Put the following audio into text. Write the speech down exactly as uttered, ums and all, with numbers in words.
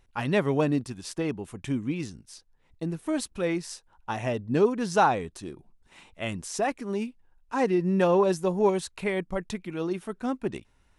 I never went into the stable for two reasons. In the first place, I had no desire to, and secondly, I didn't know as the horse cared particularly for company.